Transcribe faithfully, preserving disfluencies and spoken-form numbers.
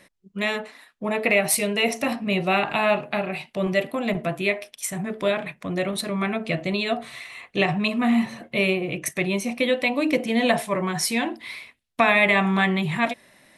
Una, una creación de estas me va a, a responder con la empatía que quizás me pueda responder un ser humano que ha tenido las mismas eh, experiencias que yo tengo y que tiene la formación para manejar